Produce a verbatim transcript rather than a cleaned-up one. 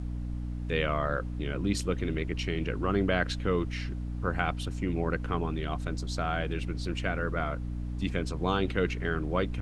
They are, you know, at least looking to make a change at running backs coach, perhaps a few more to come on the offensive side. There's been some chatter about defensive line coach Aaron White